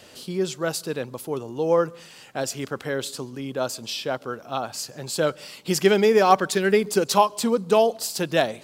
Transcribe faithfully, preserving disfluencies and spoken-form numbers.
He is rested and before the Lord as he prepares to lead us and shepherd us. And so he's given me the opportunity to talk to adults today.